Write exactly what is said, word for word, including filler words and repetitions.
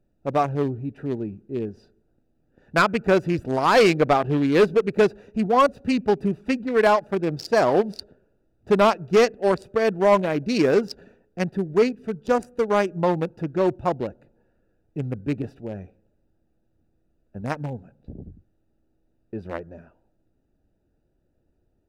about who He truly is. Not because He's lying about who He is, but because He wants people to figure it out for themselves, to not get or spread wrong ideas, and to wait for just the right moment to go public in the biggest way. And that moment is right now.